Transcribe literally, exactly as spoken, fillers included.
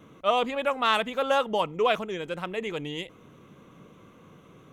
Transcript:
เออพี่ไม่ต้องมาแล้วพี่ก็เลิกบ่นด้วยคนอื่นอาจจะทำได้ดีกว่านี้